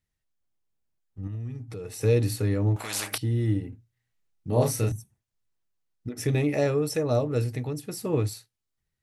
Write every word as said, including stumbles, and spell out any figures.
Muita, sério, isso aí é uma coisa que. Nossa, não sei nem. É, eu sei lá, o Brasil tem quantas pessoas?